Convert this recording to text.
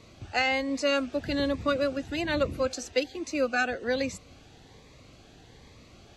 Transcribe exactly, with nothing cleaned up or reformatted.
and um, booking an appointment with me, and I look forward to speaking to you about it really